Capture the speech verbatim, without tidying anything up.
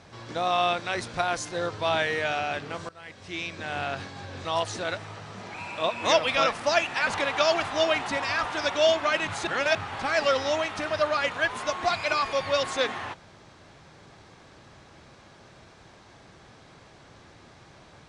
Uh, nice pass there by uh, number nineteen. Uh, and all set up. Oh, we, oh, got, we got a fight. That's going to go with Lewington after the goal, right in center. Tyler Lewington with a right, rips the bucket off of Wilson.